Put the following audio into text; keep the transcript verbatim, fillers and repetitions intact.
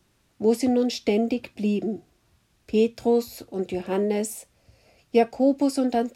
wo sie nun ständig blieben. Petrus und Johannes, Jakobus und